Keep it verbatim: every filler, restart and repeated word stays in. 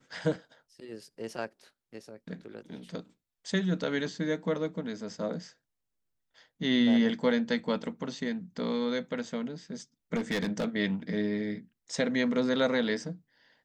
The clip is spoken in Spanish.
Sí, es, exacto, exacto, tú lo has dicho. Ento- sí, yo también estoy de acuerdo con eso, ¿sabes? Y el Dale. cuarenta y cuatro por ciento de personas es- prefieren también eh, ser miembros de la realeza